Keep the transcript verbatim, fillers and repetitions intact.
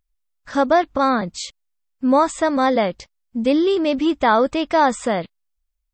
खबर पाँच। मौसम अलर्ट, दिल्ली में भी ताउते का असर।